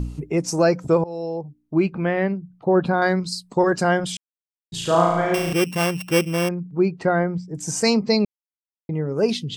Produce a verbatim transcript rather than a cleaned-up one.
It's like the whole weak men, poor times, poor times, strong men, good times, good men, weak times. It's the same thing in your relationship.